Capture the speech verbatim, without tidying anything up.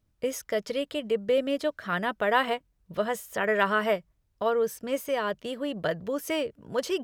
इस कचरे के डिब्बे में जो खाना पड़ा है वह सड़ रहा है और उसमें से आती हुई बदबू से मुझे